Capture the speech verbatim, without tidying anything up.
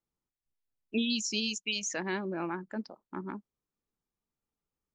Isso, isso, isso. Aham, o Leonardo cantou. Aham.